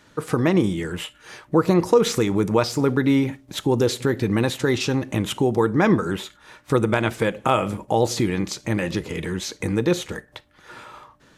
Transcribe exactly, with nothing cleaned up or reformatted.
For many years, working closely with West Liberty School District administration and school board members for the benefit of all students and educators in the district.